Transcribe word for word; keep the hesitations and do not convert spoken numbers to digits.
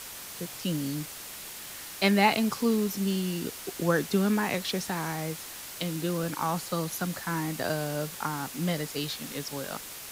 fifteen. And that includes me work doing my exercise and doing also some kind of uh, meditation as well.